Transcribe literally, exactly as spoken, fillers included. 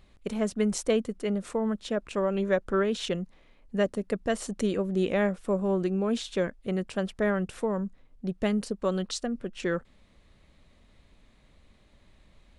It has been stated in a former chapter on evaporation that the capacity of the air for holding moisture in a transparent form depends upon its temperature.